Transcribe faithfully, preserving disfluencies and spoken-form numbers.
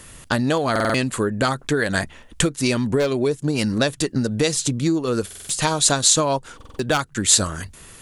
I know I ran for a doctor, and I took the umbrella with me and left it in the vestibule of the first house I saw with the doctor's sign.